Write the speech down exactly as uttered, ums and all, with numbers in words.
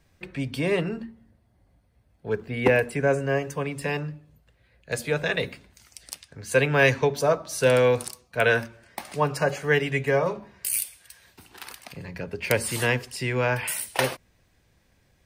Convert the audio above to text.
Begin with the uh, two thousand nine twenty ten S P Authentic. I'm setting my hopes up, so got a one touch ready to go. And I got the trusty knife to uh, get